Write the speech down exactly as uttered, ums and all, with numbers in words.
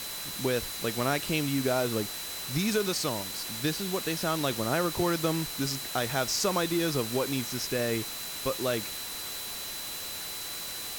with, like, when I came to you guys, like, these are the songs. This is what they sound like when I recorded them. This is, I have some ideas of what needs to stay, but, like,